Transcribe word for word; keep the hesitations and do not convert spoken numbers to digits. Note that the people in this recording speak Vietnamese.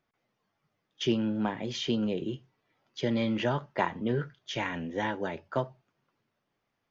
Trinh mãi suy nghĩ cho nên rót cả nước tràn ra ngoài cốc